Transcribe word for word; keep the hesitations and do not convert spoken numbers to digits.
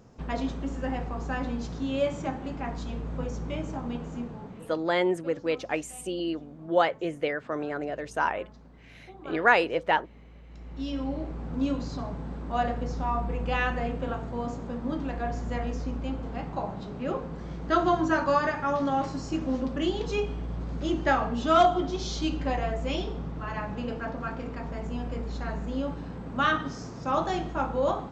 A gente precisa reforçar, gente, que esse aplicativo foi especialmente desenvolvido. The lens with which I see what is there for me on the other side. And you're right, if that... E o Nilson. Olha, pessoal, obrigada aí pela força. Foi muito legal, eles fizeram isso em tempo recorde, viu? Então vamos agora ao nosso segundo brinde. Então, jogo de xícaras, hein? Maravilha, para tomar aquele cafezinho, aquele chazinho. Marcos, solta aí, por favor.